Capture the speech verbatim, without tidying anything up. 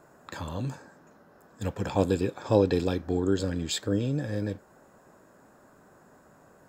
com. It'll put holiday, holiday light borders on your screen, and it